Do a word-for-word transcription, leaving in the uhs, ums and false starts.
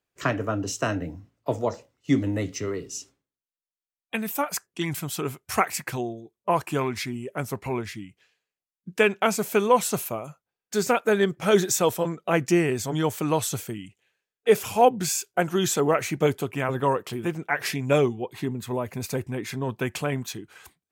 kind of understanding of what human nature is. And if that's gleaned from sort of practical archaeology, anthropology, then as a philosopher, does that then impose itself on ideas, on your philosophy? If Hobbes and Rousseau were actually both talking allegorically, they didn't actually know what humans were like in a state of nature, nor did they claim to.